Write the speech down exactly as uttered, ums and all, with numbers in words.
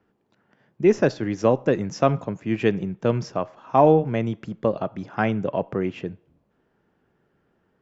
This has resulted in some confusion in terms of how many people are behind the operation.